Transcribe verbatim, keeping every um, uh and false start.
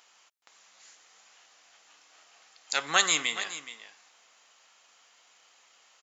обмани меня